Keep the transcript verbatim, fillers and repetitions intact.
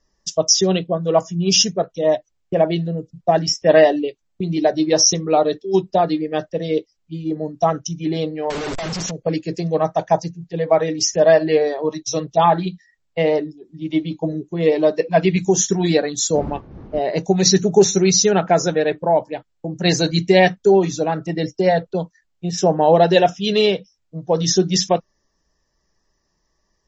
soddisfazione quando la finisci perché te la vendono tutta a listerelle, quindi la devi assemblare tutta, devi mettere i montanti di legno, i montanti sono quelli che tengono attaccate tutte le varie listerelle orizzontali, eh, li devi comunque, la, la devi costruire, insomma, eh, è come se tu costruissi una casa vera e propria, compresa di tetto, isolante del tetto, insomma, ora della fine un po' di soddisfazione